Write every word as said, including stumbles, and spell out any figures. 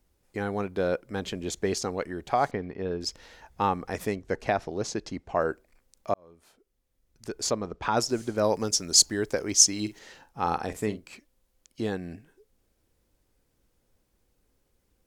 you know, I wanted to mention, just based on what you were talking, is um, I think the Catholicity part of the, some of the positive developments in the spirit that we see, uh, I think in